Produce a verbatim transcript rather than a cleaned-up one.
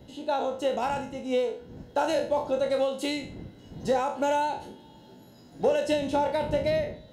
শিকার হচ্ছে ভাড়া দিতে গিয়ে তাদের পক্ষ থেকে বলছি যে আপনারা বলেছেন সরকার থেকে